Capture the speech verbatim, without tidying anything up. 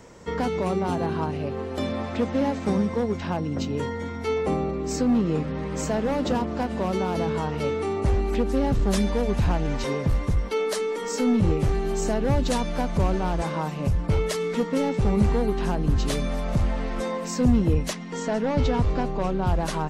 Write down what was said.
का कॉल आ रहा है, कृपया फोन को उठा लीजिए। सुनिए सरोज, आपका कॉल आ रहा है, कृपया फोन को उठा लीजिए। सुनिए सरोज, आपका कॉल आ रहा है, कृपया फोन को उठा लीजिए। सुनिए सरोज, आपका कॉल आ रहा